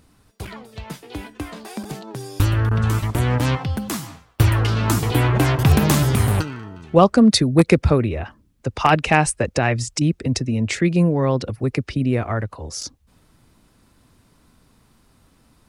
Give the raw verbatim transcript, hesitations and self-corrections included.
Welcome to Wikipedia, the podcast that dives deep into the intriguing world of Wikipedia articles.